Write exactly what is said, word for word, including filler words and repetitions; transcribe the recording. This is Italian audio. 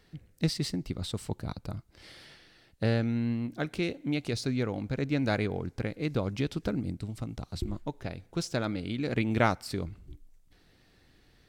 e si sentiva soffocata. Ehm, al che mi ha chiesto di rompere e di andare oltre, ed oggi è totalmente un fantasma. Ok, questa è la mail, ringrazio